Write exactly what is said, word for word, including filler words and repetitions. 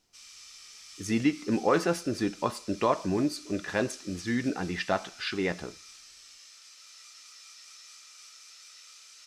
Sie liegt im äußersten Südosten Dortmunds und grenzt im Süden an die Stadt Schwerte.